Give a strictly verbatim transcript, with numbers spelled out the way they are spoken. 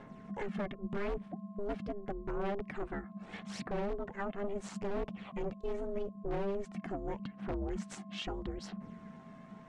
effort, breath, lifted the barred cover, scrambled out on his stomach, and easily raised Colette from West's shoulders.